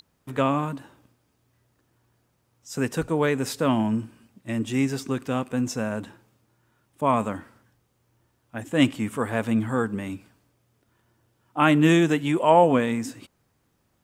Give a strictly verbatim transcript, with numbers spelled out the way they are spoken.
God. So they took away the stone, and Jesus looked up and said, Father, I thank you for having heard me. I knew that you always